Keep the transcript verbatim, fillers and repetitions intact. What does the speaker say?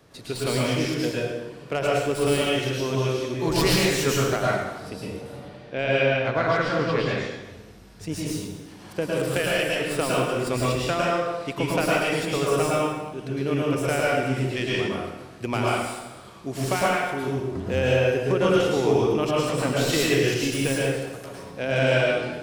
Situação injusta para as populações das pessoas. O G doutor Carlos. Sim, sim. Uh, Agora vai para o G Sim, sim, sim. Portanto, refere à introdução da televisão digital e, como sabem, a instalação terminou no passado, dia vinte e três de março. O facto uh, de pôr a Lisboa, nós precisamos ser a justiça, uh,